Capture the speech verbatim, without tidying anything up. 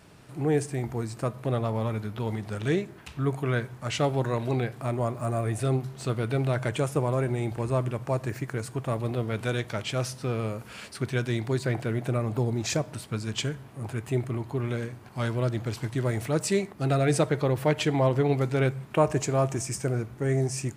Nu este impozitat până la valoare de două mii de lei. Lucrurile așa vor rămâne anual. Analizăm să vedem dacă această valoare neimpozabilă poate fi crescută, având în vedere că această scutire de impozit a intervenit în anul două mii șaptesprezece. Între timp, lucrurile au evoluat din perspectiva inflației. În analiza pe care o facem, avem în vedere toate celelalte sisteme de pensii